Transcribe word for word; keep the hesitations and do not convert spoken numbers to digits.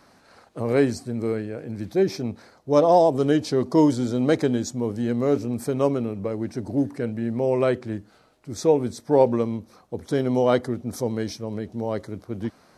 raised in the uh, invitation, what are the nature, causes, and mechanisms of the emergent phenomenon by which a group can be more likely to solve its problem, obtain a more accurate information, or make more accurate predictions?